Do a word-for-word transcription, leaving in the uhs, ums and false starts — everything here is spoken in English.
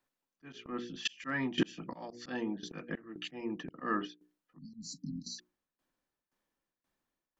This was the strangest of all things that ever came to earth from the space.